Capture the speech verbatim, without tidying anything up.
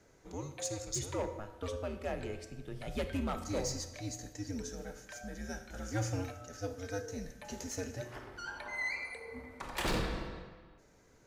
Λοιπόν, ξέχασα. Τι στόπα, τόσα παλικάρια έχει στη γειτονιά. Γιατί με αυτό? Τι εσείς ποιοι είστε, τι δημοσιογράφοι, εφημερίδα, ραδιόφωνο και αυτά που κρατάτε τι είναι? Και τι θέλετε?